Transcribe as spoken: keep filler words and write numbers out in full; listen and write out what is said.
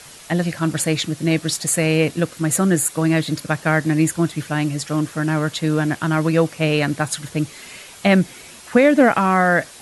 a little conversation with the neighbours to say, look, my son is going out into the back garden and he's going to be flying his drone for an hour or two, and, and are we okay, and that sort of thing. Um, where there are